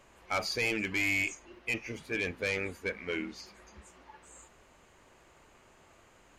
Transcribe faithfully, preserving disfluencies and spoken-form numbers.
I seem to be interested in things that move.